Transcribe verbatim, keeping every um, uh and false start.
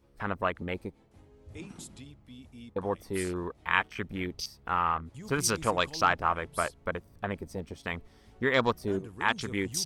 kind of like make it able to attribute. Um, so this is a total like side topic, but but it, I think it's interesting. You're able to attribute